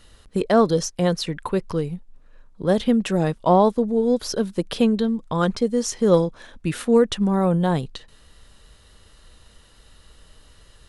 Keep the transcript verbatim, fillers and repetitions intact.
The eldest answered quickly, "Let him drive all the wolves of the kingdom onto this hill before tomorrow night."